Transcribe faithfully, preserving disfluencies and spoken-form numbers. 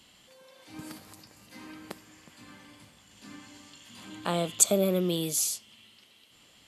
I have ten enemies.